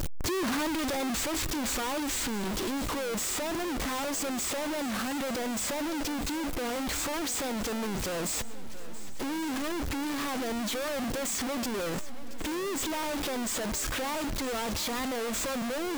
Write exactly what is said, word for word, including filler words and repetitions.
two hundred fifty-five feet equals seven thousand seven hundred seventy-two point four centimeters. We hope you have enjoyed this video. Please like and subscribe to our channel for more